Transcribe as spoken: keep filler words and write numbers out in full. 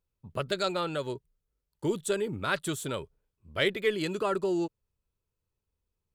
బద్ధకంగా ఉన్నావు, కూర్చొని మ్యాచ్ చూస్తున్నావు. బయటికెళ్ళి ఎందుకు ఆడుకోవు?